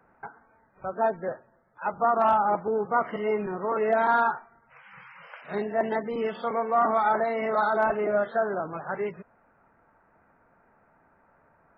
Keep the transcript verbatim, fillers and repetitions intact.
فقد عبر أبو بكر رؤيا عند النبي صلى الله عليه وعلى آله وسلم. والحديث